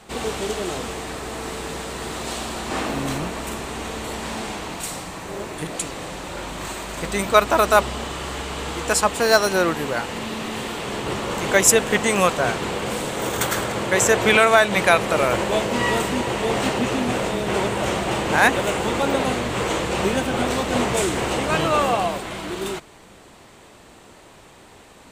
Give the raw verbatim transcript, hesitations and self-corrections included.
Fitting करता रहता ये तो सबसे ज़्यादा जरूरी बा कि कैसे फिटिंग होता है, कैसे फिलर वाइल निकालता रहा है।